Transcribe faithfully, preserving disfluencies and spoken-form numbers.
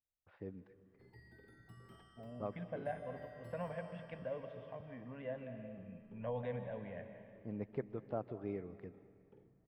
فهمتك. طب وفي الفلاح برضه، بس انا ما بحبش الكبده قوي، بس اصحابي بيقولوا لي يعني ان إن هو جامد قوي يعني. ان الكبده بتاعته غير وكده.